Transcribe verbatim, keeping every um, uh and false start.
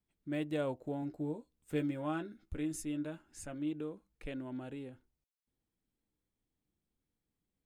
Meja Okonkwo, Femi One, Prince Indah, Samido, Ken wa Maria.